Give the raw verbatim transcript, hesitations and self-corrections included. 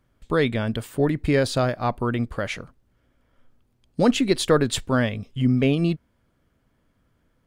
spray gun to forty P S I operating pressure. Once you get started spraying, you may need